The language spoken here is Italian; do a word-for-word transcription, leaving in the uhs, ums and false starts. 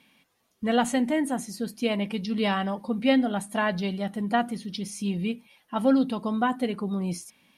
Nella sentenza si sostiene che Giuliano, compiendo la strage e gli attentati successivi, ha voluto combattere i comunisti.